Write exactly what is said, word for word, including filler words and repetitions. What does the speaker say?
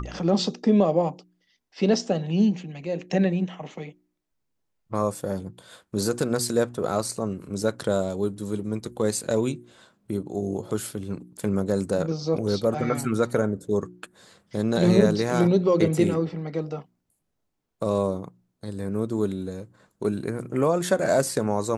خلينا صادقين مع بعض، في ناس تانيين في المجال، تنانين حرفيا. اه فعلا، بالذات الناس اللي هي بتبقى اصلا مذاكره ويب ديفلوبمنت كويس قوي، بيبقوا وحوش في الم- في المجال ده، بالظبط وبرضه نفس ايوه. المذاكره نتورك، لان هي الهنود ليها الهنود بقوا جامدين قوي حيتين. في المجال ده. اه الهنود وال, وال... اللي هو شرق اسيا معظمهم.